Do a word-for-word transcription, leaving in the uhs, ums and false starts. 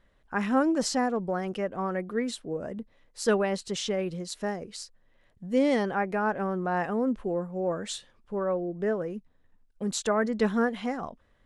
I hung the saddle blanket on a greasewood so as to shade his face. Then I got on my own poor horse, poor old Billy, and started to hunt help.